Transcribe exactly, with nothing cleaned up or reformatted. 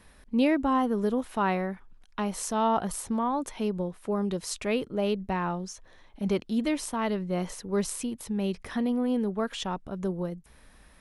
Nearby the little fire, I saw a small table formed of straight-laid boughs, and at either side of this were seats made cunningly in the workshop of the wood.